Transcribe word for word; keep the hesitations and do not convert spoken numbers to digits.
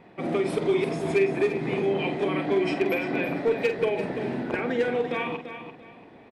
To jsou jezdci z Dream Teamu Auto Rakouště B M W Potěto, Damianota.